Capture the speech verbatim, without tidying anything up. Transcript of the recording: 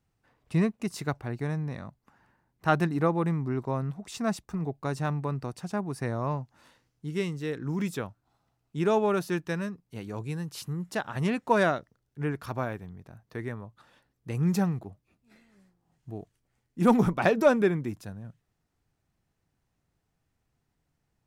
뒤늦게 지갑 발견했네요. 다들 잃어버린 물건 혹시나 싶은 곳까지 한 번 더 찾아보세요. 이게 이제 룰이죠. 잃어버렸을 때는 야, 여기는 진짜 아닐 거야를 가봐야 됩니다. 되게 막 냉장고 뭐 이런 거 말도 안 되는 데 있잖아요.